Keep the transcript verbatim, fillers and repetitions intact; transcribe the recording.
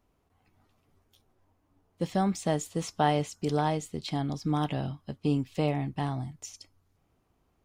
The film says this bias belies the channel's motto of being fair and balanced.